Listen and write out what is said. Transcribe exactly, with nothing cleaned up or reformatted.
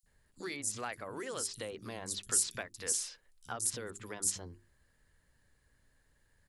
Reads like a real estate man's prospectus, observed Remsen.